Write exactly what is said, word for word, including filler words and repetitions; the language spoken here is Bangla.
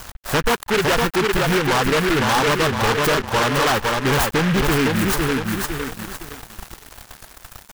হঠাৎ করে দেখা করতে গিয়ে মাঝরাতে মা বাবার বাচ্চার করানোড়ায় স্তম্ভিত হয়ে গিয়েছে।